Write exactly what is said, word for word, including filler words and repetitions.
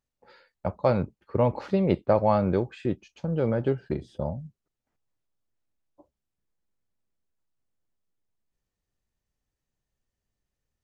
약간 그런 크림이 있다고 하는데 혹시 추천 좀 해줄 수 있어?